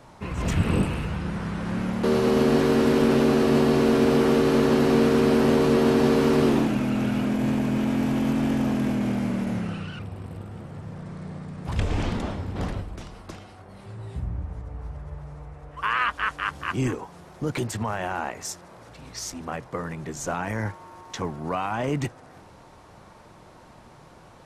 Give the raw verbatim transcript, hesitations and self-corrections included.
You, look into my eyes. Do you see my burning desire to ride?